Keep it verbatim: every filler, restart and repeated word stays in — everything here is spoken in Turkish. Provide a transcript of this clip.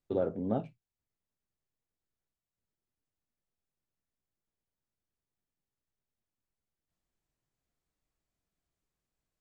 bunlar.